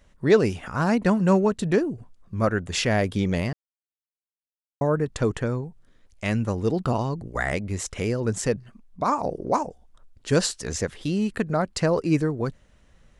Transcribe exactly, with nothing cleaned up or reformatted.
"Really, I don't know what to do," muttered the Shaggy Man. Hard at Toto, and the little dog wagged his tail and said, "Bow, wow," just as if he could not tell either what